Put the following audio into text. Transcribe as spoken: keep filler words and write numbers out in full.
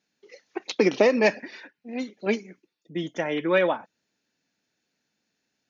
ตื่นเต้นเลยเฮ้ยเฮ้ยดีใจด้วยว่ะ